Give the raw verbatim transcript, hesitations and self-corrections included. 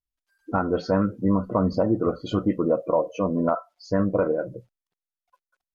Andersen dimostrò in seguito lo stesso tipo di approccio nella "Sempreverde".